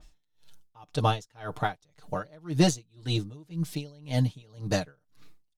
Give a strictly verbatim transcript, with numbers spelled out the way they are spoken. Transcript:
Optimize Chiropractic, where every visit you leave moving, feeling, and healing better.